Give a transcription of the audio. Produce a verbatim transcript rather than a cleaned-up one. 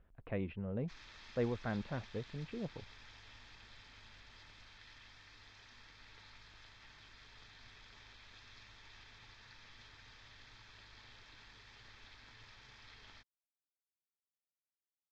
Occasionally, they were fantastic and cheerful.